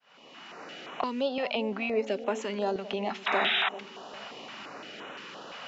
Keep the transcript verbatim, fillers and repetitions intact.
or make you angry with the person you are looking after?